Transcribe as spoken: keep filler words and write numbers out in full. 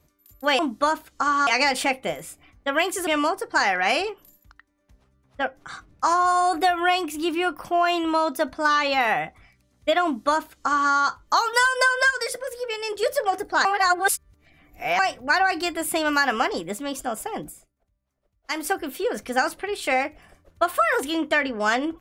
Wait, buff. Oh, I gotta check this. The ranks is your multiplier, right? The, oh, the ranks give you a coin multiplier. They don't buff. Uh, oh, no, no, no. They're supposed to give you an Ninjutsu multiplier. Why, why do I get the same amount of money? This makes no sense. I'm so confused because I was pretty sure before I was getting thirty-one.